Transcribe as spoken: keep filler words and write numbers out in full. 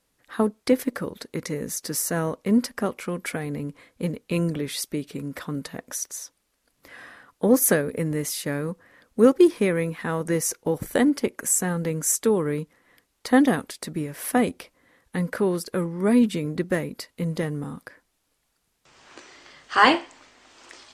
how difficult it is to sell intercultural training in English-speaking contexts. Also in this show, we'll be hearing how this authentic-sounding story turned out to be a fake and caused a raging debate in Denmark. Hej,